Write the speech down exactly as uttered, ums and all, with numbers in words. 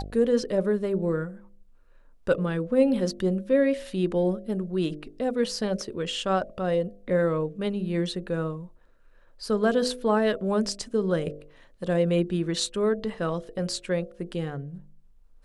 good as ever they were, but my wing has been very feeble and weak ever since it was shot by an arrow many years ago. So let us fly at once to the lake, that I may be restored to health and strength again."